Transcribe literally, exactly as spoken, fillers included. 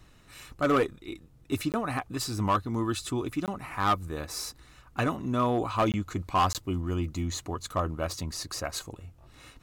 By the way, if you don't have, this is the Market Movers tool. If you don't have this, I don't know how you could possibly really do sports card investing successfully.